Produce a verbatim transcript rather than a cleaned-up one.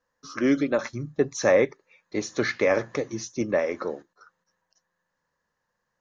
Flügel nach hinten zeigt, desto stärker ist die Neigung.